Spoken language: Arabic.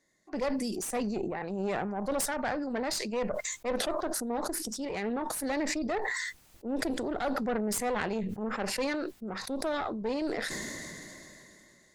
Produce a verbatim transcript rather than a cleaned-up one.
بجد سيء، يعني هي معضله صعبه قوي وملهاش اجابه. هي بتحطك في مواقف كتير، يعني الموقف اللي انا فيه ده ممكن تقول اكبر مثال عليها. انا حرفيا محطوطه بين